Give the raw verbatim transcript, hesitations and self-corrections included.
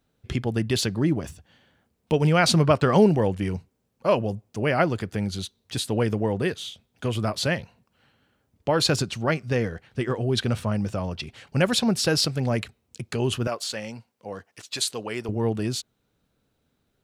people they disagree with. But when you ask them about their own worldview, oh, well, the way I look at things is just the way the world is. It goes without saying. Barr says it's right there that you're always going to find mythology. Whenever someone says something like, it goes without saying, or it's just the way the world is,